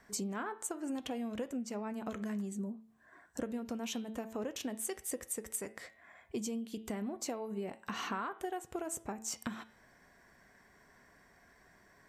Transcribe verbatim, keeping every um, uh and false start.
godzina, co wyznaczają rytm działania organizmu. Robią to nasze metaforyczne cyk, cyk, cyk, cyk. I dzięki temu ciało wie, aha, teraz pora spać. Aha.